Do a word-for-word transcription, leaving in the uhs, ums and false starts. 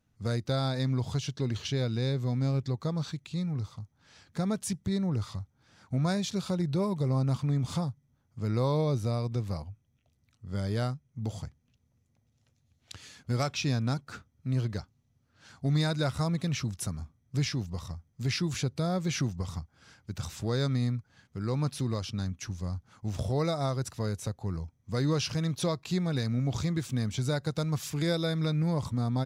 והייתה האם לוחשת לו לחשי הלב ואומרת לו, כמה חיכינו לך, כמה ציפינו לך, ומה יש לך לדאוג, הלא אנחנו עמך, ולא עזר דבר. והיה בוכה. ורק שינק נרגע. ומיד לאחר מכן שוב צמא, ושוב בכה, ושוב שתה ושוב בכה. ותחפו הימים, ולא מצאו לו השניים תשובה, ובכל הארץ כבר יצא קולו. והיו השכנים צועקים עליהם ומוחים בפניהם, שזה הקטן מפריע להם לנוח מעמל